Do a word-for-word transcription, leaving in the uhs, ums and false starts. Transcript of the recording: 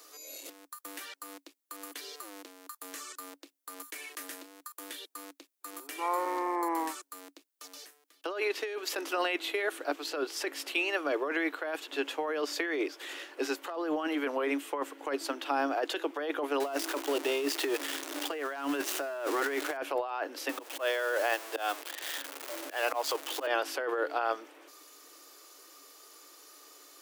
Hello YouTube, Sentinel H here for episode sixteen of my Rotary Craft tutorial series. This is probably one you've been waiting for for quite some time. I took a break over the last couple of days to play around with uh, Rotary Craft a lot in single player and um, and then also play on a server. Um,